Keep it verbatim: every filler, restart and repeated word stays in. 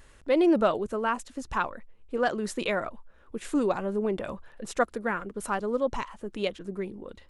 Bending the bow with the last of his power, he let loose the arrow, which flew out of the window and struck the ground beside a little path at the edge of the greenwood.